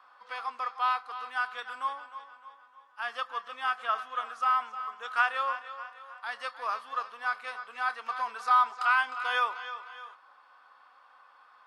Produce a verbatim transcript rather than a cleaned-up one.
पैगंबर पाक दुनिया के दिनो ऐं जेको दुनिया के हजूर निज़ाम ॾेखारियो ऐं जेको हजूर दुनिया के दुनिया जे मथों निज़ाम क़ाइम कयो